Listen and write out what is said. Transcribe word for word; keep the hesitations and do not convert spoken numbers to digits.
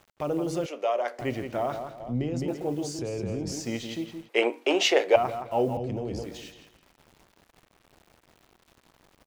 para nos ajudar a acreditar, mesmo quando o cérebro insiste em enxergar algo que não existe.